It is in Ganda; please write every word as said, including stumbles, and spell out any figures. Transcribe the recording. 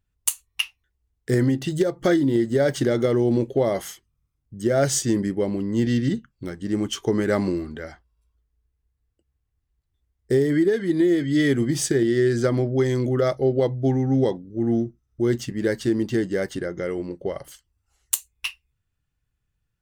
Emiti gya payini egya kiragala omukwafu gyasimbibwa mu nnyiriri nga giri mu kikomera munda. Ebire bino ebyeru biseeyeeza mu bwengula obwa bbululu waggulu w'ekibira ky'emiti egya kiragala omukwafu.